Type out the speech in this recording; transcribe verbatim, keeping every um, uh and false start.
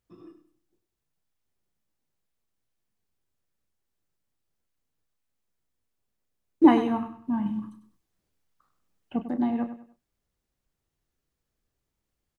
ايوه ايوه. ربنا يرب.